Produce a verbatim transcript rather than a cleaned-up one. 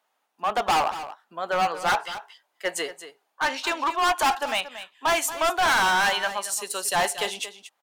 Manda bala. Manda lá no Zap. Quer dizer, a gente tem um grupo no WhatsApp também. Mas manda aí nas nossas redes sociais que a gente